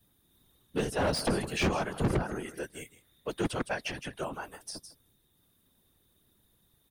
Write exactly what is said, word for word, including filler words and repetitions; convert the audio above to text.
بهتر از تویی که شوهر تو فراری دادی با دوتا بچه تو دامنت.